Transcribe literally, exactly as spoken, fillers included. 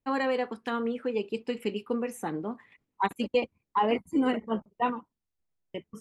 ahora haber acostado a mi hijo y aquí estoy feliz conversando. Así que a ver si nos encontramos.